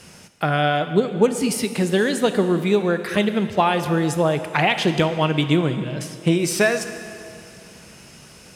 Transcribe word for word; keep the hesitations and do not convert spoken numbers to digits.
Uh, what, what does he say? Because there is like a reveal where it kind of implies where he's like, I actually don't want to be doing this. He says,